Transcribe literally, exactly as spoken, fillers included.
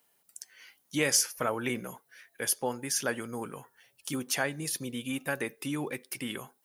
Jes, fraŭlino, respondis la junulo, kiu ŝajnis mirigita de tiu ekkrio.